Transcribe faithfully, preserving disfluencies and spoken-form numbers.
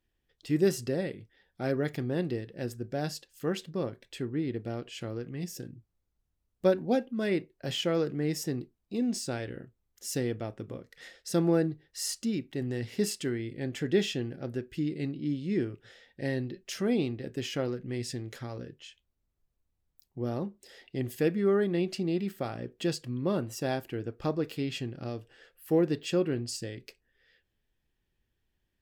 To this day, I recommend it as the best first book to read about Charlotte Mason. But what might a Charlotte Mason insider say about the book? Someone steeped in the history and tradition of the P N E U and trained at the Charlotte Mason College. Well, in February nineteen eighty-five, just months after the publication of For the Children's Sake,